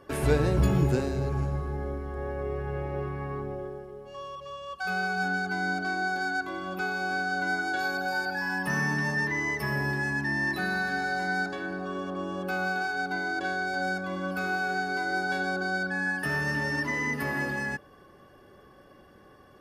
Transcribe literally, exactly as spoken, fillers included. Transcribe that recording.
Defender.